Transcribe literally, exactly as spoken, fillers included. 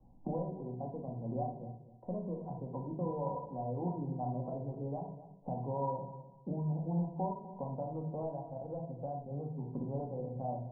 puede cruzarse con tolearse. Creo que hace poquito hubo, la de Burlingame me parece que era, sacó un, un spot contando todas las carreras que estaban teniendo sus primeros egresados.